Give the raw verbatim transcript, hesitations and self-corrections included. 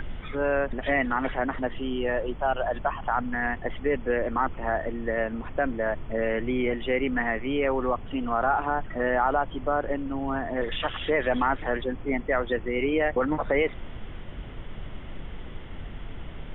الآن معناتها نحن في إطار البحث عن أسباب معناتها المحتملة للجريمة هذه والواقفين وراءها، على اعتبار أنه الشخص هذا معناتها الجنسية نتاعو جزائرية والمعطيات